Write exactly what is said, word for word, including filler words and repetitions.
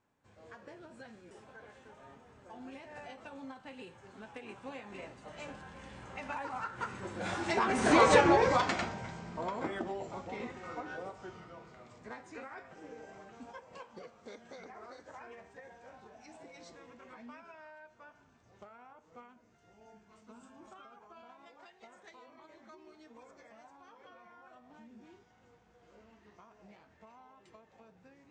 Отдай лазанью. Омлет это у Натали. Натали, твой омлет. Так, свеча. Окей. Грация. Папа. Папа. Наконец-то я могу кому-нибудь сказать папа. Папа, подари.